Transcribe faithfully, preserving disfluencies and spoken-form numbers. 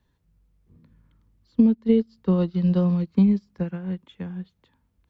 смотреть сто один далматинец вторая часть